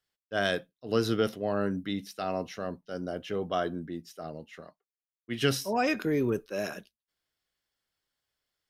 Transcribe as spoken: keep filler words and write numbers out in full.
that Elizabeth Warren beats Donald Trump than that Joe Biden beats Donald Trump. We just Oh, I agree with that.